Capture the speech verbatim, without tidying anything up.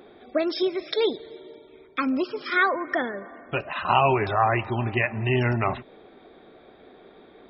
when she's asleep. And this is how it will go. But how is I going to get near enough?